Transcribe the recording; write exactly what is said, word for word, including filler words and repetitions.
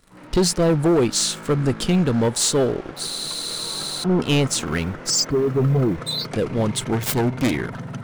'Tis thy voice from the kingdom of souls, answering still the notes that once were so dear.